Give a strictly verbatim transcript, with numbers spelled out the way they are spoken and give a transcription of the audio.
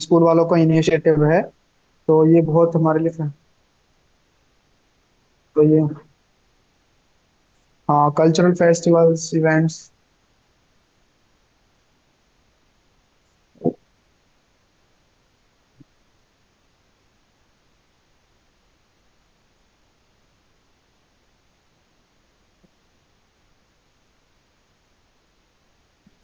School वालों का initiative है। तो ये बहुत हमारे लिए। तो ये, हाँ, कल्चरल फेस्टिवल्स इवेंट्स।